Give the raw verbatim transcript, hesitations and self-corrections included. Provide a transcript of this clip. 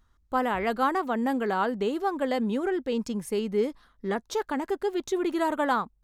பல அழகான வண்ணங்களால் தெய்வங்கள mural painting செய்து லட்சக்கணக்குக்கு விற்று விடுகிறார்களாம்.